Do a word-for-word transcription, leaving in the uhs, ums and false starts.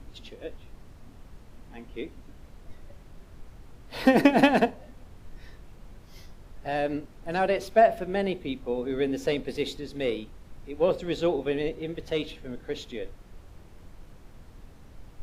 It's church. Thank you. um, and I'd expect for many people who are in the same position as me, it was the result of an invitation from a Christian.